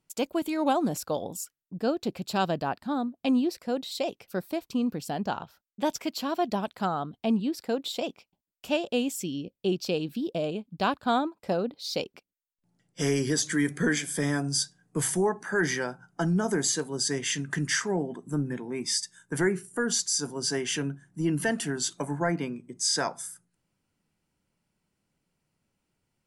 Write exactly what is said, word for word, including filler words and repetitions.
Stick with your wellness goals. Go to Kachava dot com and use code SHAKE for fifteen percent off. That's Kachava dot com and use code SHAKE. K A C H A V A dot com, code SHAKE. Hey, History of Persia fans. Before Persia, another civilization controlled the Middle East, the very first civilization, the inventors of writing itself.